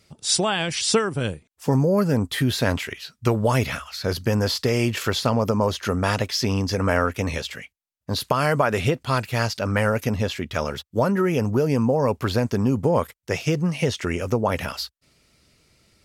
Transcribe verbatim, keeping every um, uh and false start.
slash survey. For more than two centuries, the White House has been the stage for some of the most dramatic scenes in American history. Inspired by the hit podcast American History Tellers, Wondery and William Morrow present the new book, The Hidden History of the White House.